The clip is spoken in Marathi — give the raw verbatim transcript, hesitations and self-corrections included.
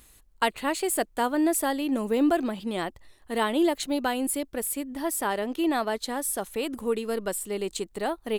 अठराशे सत्तावन्न साली नोव्हेंबर महिन्यात राणी लक्ष्मीबाईंचे प्रसिद्ध सारंगी नावाच्या सफेद घोडीवर बसलेले चित्र